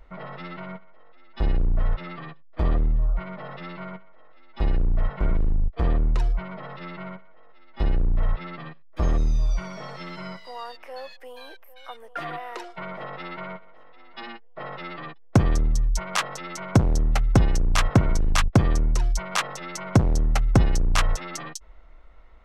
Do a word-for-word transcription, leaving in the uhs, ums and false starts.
Blanco beat on the track.